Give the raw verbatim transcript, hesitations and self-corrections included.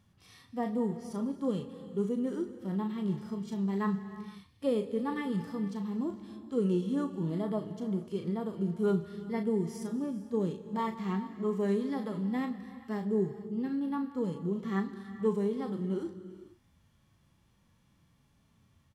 và đủ sáu mươi tuổi đối với nữ vào năm hai nghìn không trăm ba mươi lăm. Kể từ năm hai nghìn không trăm hai mươi mốt, tuổi nghỉ hưu của người lao động trong điều kiện lao động bình thường là đủ sáu mươi tuổi ba tháng đối với lao động nam và đủ năm mươi lăm tuổi bốn tháng đối với lao động nữ.